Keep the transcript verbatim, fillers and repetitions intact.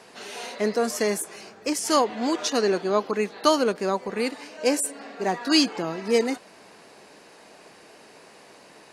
Entonces, eso, mucho de lo que va a ocurrir, todo lo que va a ocurrir es gratuito. Y en